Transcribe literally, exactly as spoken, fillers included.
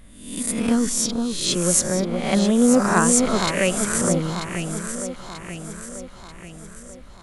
It's a ghost, she whispered, and leaning across, poked Grace clean.